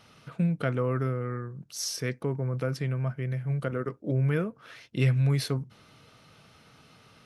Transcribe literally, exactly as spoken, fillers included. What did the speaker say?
es un calor seco como tal, sino más bien es un calor húmedo y es muy, so-